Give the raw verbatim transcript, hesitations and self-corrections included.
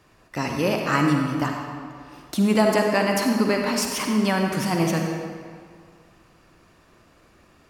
예, 아닙니다. 김유담 작가는 천구백팔십삼 년 부산에서